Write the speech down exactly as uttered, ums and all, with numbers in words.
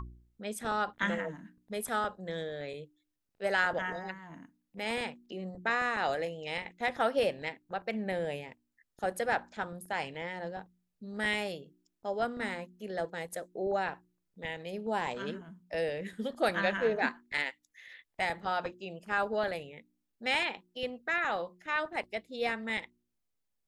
ไม่ชอบอนม า ไม่ชอบเนย เวลาบออกว่า า "แม่กินเปล่า?" อะไรอย่างเงี้ย ถ้าเขาเห็นน่ะว่าเป็นเนยอะ เขาจะแบบทำใส่หน้า แล้วก็ "ไม่ เพราะว่าม้ากินแล้วม้าจะอ้วก ม้าไม่ไหว" อะฮะ เออ ทุกคนอะฮก็คือแบบ ะ อะ แต่พอไปกินข้าวพวก อะไรอย่างเงี้ย "แม่กินเปล่า ข้าวผัดกระเทียมอะ?"